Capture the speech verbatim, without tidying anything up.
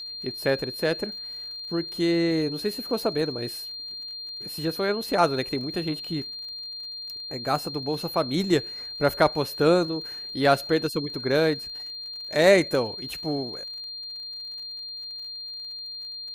etc, etcétera. Porque, não sei se você ficou sabendo, mas esse dia foi anunciado, né, que tem muita gente que é, gasta do Bolsa Família pra ficar apostando e as perdas são muito grandes. É, então, e tipo,